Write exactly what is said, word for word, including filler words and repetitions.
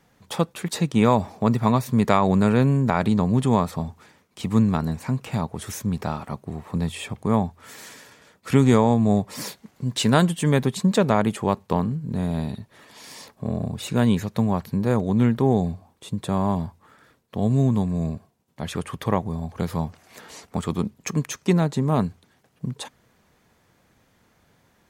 첫 출첵이요. 원디 반갑습니다. 오늘은 날이 너무 좋아서 기분만은 상쾌하고 좋습니다. 라고 보내주셨고요. 그러게요. 뭐 지난주쯤에도 진짜 날이 좋았던 네, 어, 시간이 있었던 것 같은데 오늘도 진짜 너무너무 날씨가 좋더라고요. 그래서 뭐 저도 좀 춥긴 하지만 좀 차...